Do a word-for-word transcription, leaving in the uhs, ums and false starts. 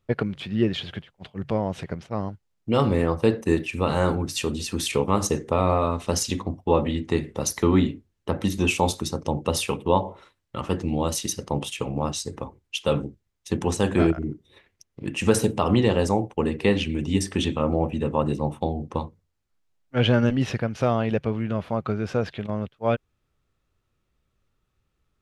Ouais, comme tu dis, il y a des choses que tu contrôles pas, hein, c'est comme ça, hein. Non, mais en fait, euh, tu vois, un ou sur dix ou sur vingt c'est pas facile comme probabilité. Parce que oui, t'as plus de chances que ça tombe pas sur toi. Mais en fait, moi, si ça tombe sur moi, je sais pas. Je t'avoue. C'est pour ça que, Bah, euh, tu vois, c'est parmi les raisons pour lesquelles je me dis, est-ce que j'ai vraiment envie d'avoir des enfants ou pas? moi, j'ai un ami, c'est comme ça, hein, il a pas voulu d'enfant à cause de ça, parce que dans l'entourage,